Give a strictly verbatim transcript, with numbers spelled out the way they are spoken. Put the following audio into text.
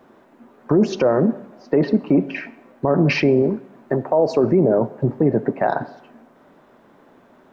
Bruce Dern, Stacy Keach, Martin Sheen, and Paul Sorvino completed the cast.